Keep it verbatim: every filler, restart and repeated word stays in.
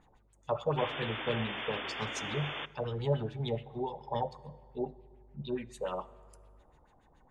Après avoir fait l'école militaire de Saint-Cyr, Adrien de Lignacourt entre au de hussards.